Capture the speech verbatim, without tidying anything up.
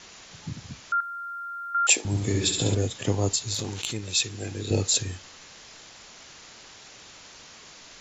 Почему перестали открываться замки на сигнализации?